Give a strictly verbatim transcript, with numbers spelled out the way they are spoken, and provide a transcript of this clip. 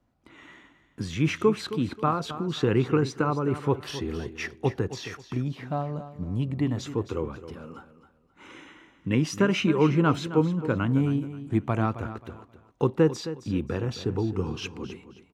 Z žižkovských pásků se rychle stávali fotři, leč otec Šplíchal nikdy nesfotrovatel. Nejstarší Olžina vzpomínka na něj vypadá takto. Otec ji bere sebou do hospody.